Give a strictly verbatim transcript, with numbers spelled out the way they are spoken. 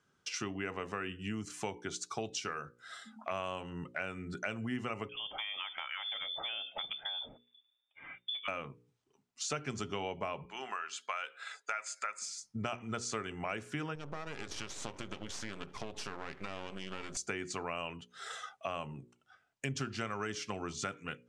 It's true. We have a very youth-focused culture, um, and and we even have a. Uh, seconds ago about boomers, but that's that's not necessarily my feeling about it. It's just something that we see in the culture right now in the United States around um, intergenerational resentment.